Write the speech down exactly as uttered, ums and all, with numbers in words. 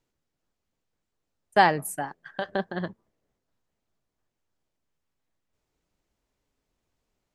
Salsa.